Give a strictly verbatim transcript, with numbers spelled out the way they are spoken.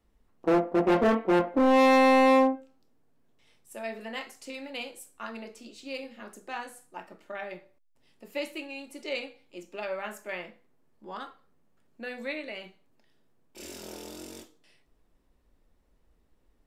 So over the next two minutes, I'm going to teach you how to buzz like a pro. The first thing you need to do is blow a raspberry. What? No, really?